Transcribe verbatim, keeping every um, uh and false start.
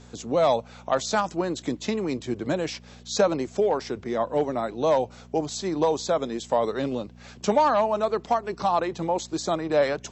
As well, our south winds continuing to diminish. seventy-four should be our overnight low. We'll see low seventies farther inland. Tomorrow, another partly cloudy to mostly sunny day at